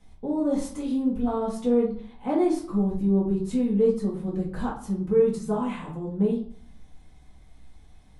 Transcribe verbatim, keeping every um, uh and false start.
all the sticking plaster and Enniscorthy will be too little for the cuts and bruises I have on me.